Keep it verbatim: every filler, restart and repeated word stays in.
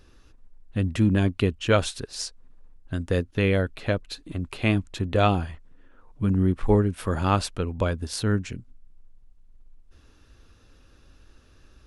and do not get justice, and that they are kept in camp to die when reported for hospital by the surgeon.